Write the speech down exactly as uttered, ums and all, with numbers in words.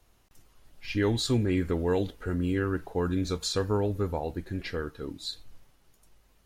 She also made the world premiere recordings of several Vivaldi concertos.